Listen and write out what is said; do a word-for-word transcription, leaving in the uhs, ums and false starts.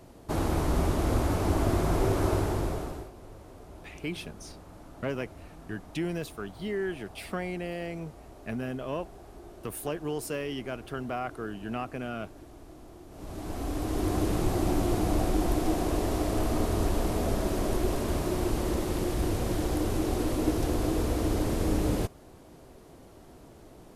Patience, right? Like you're doing this for years, you're training, and then, oh, the flight rules say you got to turn back or you're not going to.